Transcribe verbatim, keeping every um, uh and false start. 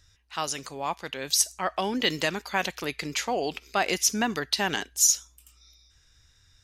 Housing cooperatives are owned and democratically controlled by its member tenants.